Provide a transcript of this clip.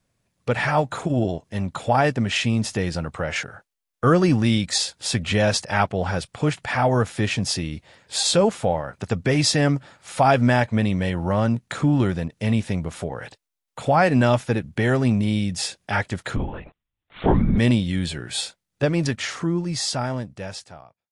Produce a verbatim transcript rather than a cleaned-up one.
But how cool and quiet the machine stays under pressure. Early leaks suggest Apple has pushed power efficiency so far that the base M five Mac Mini may run cooler than anything before it. Quiet enough that it barely needs active cooling. For many users, that means a truly silent desktop.